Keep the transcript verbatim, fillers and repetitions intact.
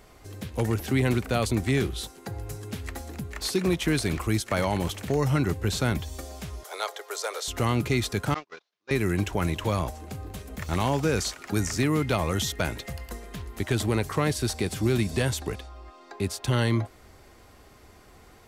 over three hundred thousand views. Signatures increased by almost four hundred percent, enough to present a strong case to Congress later in twenty twelve. And all this with zero dollars spent. Because when a crisis gets really desperate, it's time